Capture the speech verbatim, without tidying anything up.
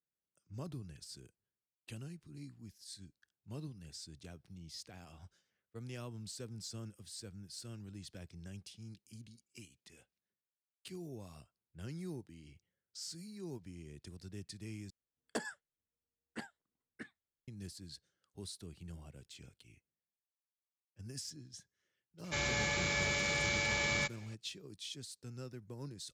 Madness. Can I play with Madness, Japanese style? From the album Seventh Son of Seventh Son, released back in nineteen eighty-eight. 今日は何曜日? 水曜日ってことで today is this is host Hinohara Chiaki. And this is not a Metalhead show, it's just another bonus